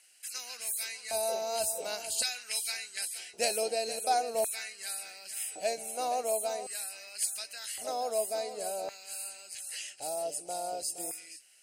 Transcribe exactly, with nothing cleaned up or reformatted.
No lo gañas, masar lo gañas, de lo del bar lo gañas, en no lo gañas, fatah no lo gañas, as masjid.